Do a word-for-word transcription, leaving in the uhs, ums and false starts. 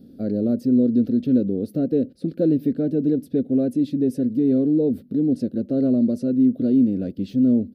a relațiilor dintre cele două state sunt calificate drept speculații și de Sergei Orlov, primul secretar al ambasadei Ucrainei la Chișinău.